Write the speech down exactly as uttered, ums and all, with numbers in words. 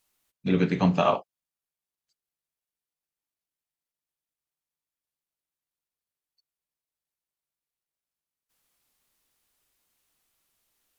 de lo que te he contado.